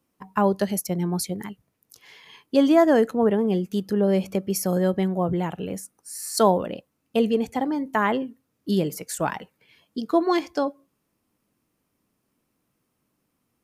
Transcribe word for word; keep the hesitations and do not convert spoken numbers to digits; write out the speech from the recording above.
autogestión emocional. Y el día de hoy, como vieron en el título de este episodio, vengo a hablarles sobre el bienestar mental y el sexual y cómo esto